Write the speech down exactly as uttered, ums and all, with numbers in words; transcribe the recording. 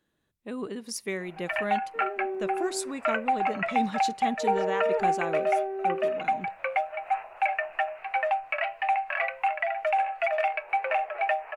It, it was very different. The first week I really didn't pay much attention to that because I was overwhelmed.